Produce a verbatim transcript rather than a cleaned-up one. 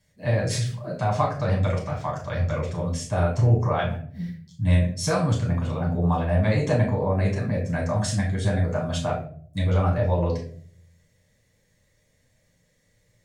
siis tämä faktoihin perustuva, faktoihin perustuva, mutta siis tämä true crime, mm. niin se on minusta niinku sellainen kummallinen. Ja me itse niinku olen itse miettinyt, että onko siinä kyse niinku tämmöistä, niin kuin sanat, evolut,